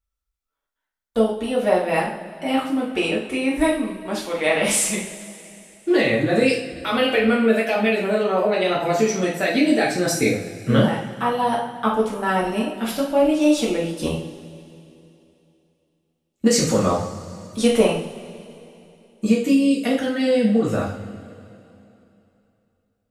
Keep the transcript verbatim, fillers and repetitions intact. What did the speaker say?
Το οποίο βέβαια έχουμε πει ότι δεν μας πολύ αρέσει. Ναι, δηλαδή, άμα να περιμένουμε δέκα μέρες μετά τον αγώνα για να αποφασίσουμε τι θα γίνει, εντάξει, είναι αστείο. Ναι. ναι. Αλλά από την άλλη, αυτό που έλεγε είχε λογική. Δεν συμφωνώ. Γιατί? Γιατί έκανε μπουρδα.